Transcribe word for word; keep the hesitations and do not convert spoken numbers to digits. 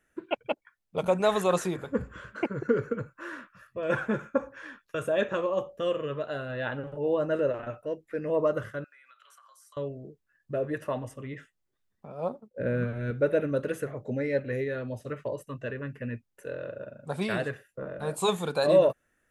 لقد نفذ رصيدك. ف... فساعتها بقى اضطر بقى، يعني هو نال العقاب في ان هو بقى دخلني مدرسة خاصة وبقى بيدفع مصاريف. اه. آه، بدل المدرسة الحكومية اللي هي مصاريفها أصلا تقريبا كانت، آه، مش مفيش. عارف. كانت اه. صفر تقريبا. آه،